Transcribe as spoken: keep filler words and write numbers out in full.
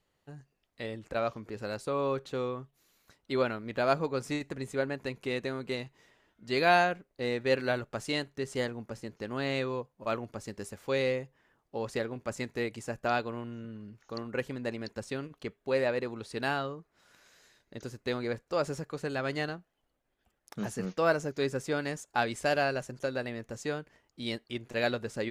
El trabajo empieza a las ocho. Y bueno, mi trabajo consiste principalmente en que tengo que llegar, eh, ver a los pacientes, si hay algún paciente nuevo, o algún paciente se fue, o si algún paciente quizás estaba con un, con un régimen de alimentación que puede haber evolucionado. Entonces tengo que ver todas esas cosas en la mañana, hacer Ujú. todas las actualizaciones, avisar a la central de alimentación y, en- y entregar los,